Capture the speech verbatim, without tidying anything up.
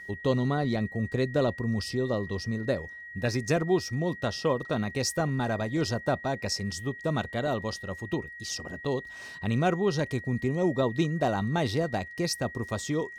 autònoma i en concret de la promoció del dos mil deu. Desitjar-vos molta sort en aquesta meravellosa etapa que sens dubte marcarà el vostre futur i, sobretot, animar-vos a que continueu gaudint de la màgia d'aquesta professió